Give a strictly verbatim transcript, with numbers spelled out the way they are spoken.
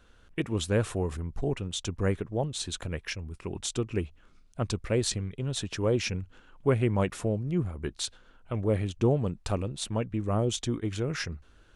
It was therefore of importance to break at once his connection with Lord Studley, and to place him in a situation where he might form new habits, and where his dormant talents might be roused to exertion.